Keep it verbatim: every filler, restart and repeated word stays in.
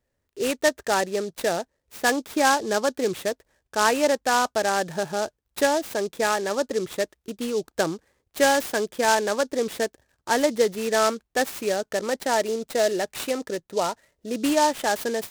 एतत् कार्यं च संख्या नवत्रिंशत् कायरतापराधः च संख्या नवत्रिंशत् इति उक्तं च संख्या नवत्रिंशत् अल जजीरां तस्य कर्मचारीं च लक्ष्यं कृत्वा लिबिया शासनस्य